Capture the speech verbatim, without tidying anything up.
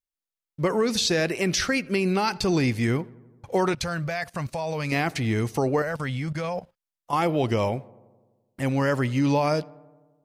But Ruth said, "Entreat me not to leave you or to turn back from following after you, for wherever you go, I will go, and wherever you lodge,